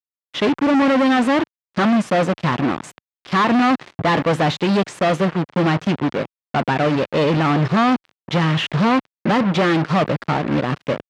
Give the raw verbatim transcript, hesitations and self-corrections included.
شیپور مورد نظر همون ساز کرناست. کرنا در گذشته یک ساز حکومتی بوده و برای اعلانها، جشنها و جنگها به کار می رفته.